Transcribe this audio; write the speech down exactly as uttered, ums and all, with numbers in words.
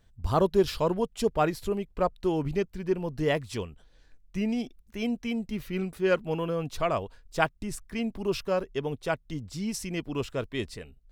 ভারতের সর্বোচ্চ পারিশ্রমিকপ্রাপ্ত অভিনেত্রীদের মধ্যে একজন, তিনি তিন তিনটি ফিল্মফেয়ার মনোনয়ন ছাড়াও চারটি স্ক্রিন পুরস্কার এবং চারটি জি সিনে পুরস্কার পেয়েছেন।